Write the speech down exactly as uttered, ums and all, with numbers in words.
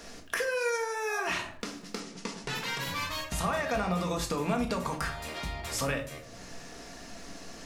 くー爽やかな喉越しとうまみとコク、それ